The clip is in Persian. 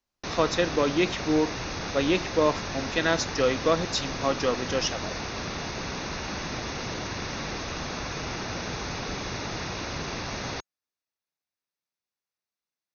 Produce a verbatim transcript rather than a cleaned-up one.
خاطر با یک برد و یک باخت ممکن است جایگاه تیم‌ها جابجا شود.